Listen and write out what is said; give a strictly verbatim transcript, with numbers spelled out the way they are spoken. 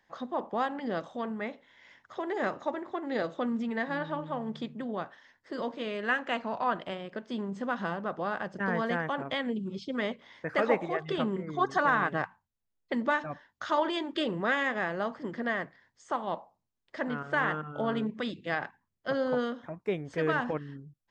เขาบอกว่าเหนือคนไหมเขาเหนือเขาเป็นคนเหนือคนจริงนะอืถ้าเราลองคิดดูมอะคือโอเคร่างกายเขาอ่อนแอก็จริงใช่ป่ะคะแบบว่าอาจจะใช่ตัวเล็กอ่อใช่ครับนแอนอะไรอย่างงี้ใช่ไหมแต่เขาเด็กเรีแต่เขาโคตรเก่งยนนี่ครับพี่โคตรฉใช่ลาดอะเห็นป่ะครับเขาเรียนเก่งมากอะแล้วถึงขนาดสอบคอ่ณิตศาสตร์าโอลิมปิกอะเออเขาเขาเขาเก่งเกิใช่ป่ะนคน